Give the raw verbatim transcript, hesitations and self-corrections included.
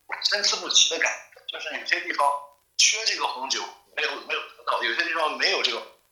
参差不齐的感觉，就是有些地方缺这个红酒，没有没有得到；有些地方没有这个，